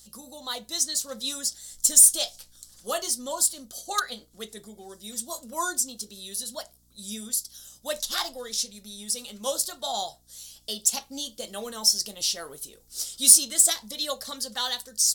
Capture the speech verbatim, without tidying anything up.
Google My Business reviews to stick. What is most important with the Google reviews? What words need to be used? Is what used? What category should you be using? And most of all, a technique that no one else is going to share with you. You see, this video comes about after